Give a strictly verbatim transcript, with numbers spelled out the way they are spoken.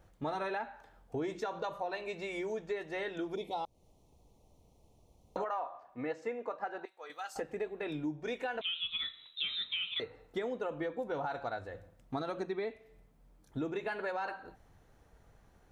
मन रहा which of the following is used as a lubricant बड़ मेसिन कथा जदि कहबा सेतिरे गुटे लुब्रिकेंट केउ द्रव्य को व्यवहार करा जाए मन रखिथिबे लुब्रिकेंट व्यवहार